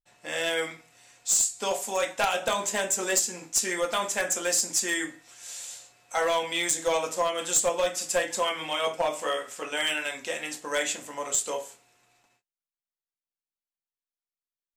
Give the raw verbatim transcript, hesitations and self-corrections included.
um, stuff like that. I don't tend to listen to. I don't tend to listen to our own music all the time. I just I like to take time on my iPod for for learning and getting inspiration from other stuff.